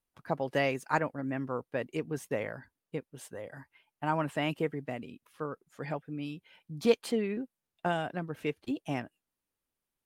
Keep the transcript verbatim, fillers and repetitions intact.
a couple of days. I don't remember, but it was there. It was there. And I want to thank everybody for, for helping me get to uh, number fifty and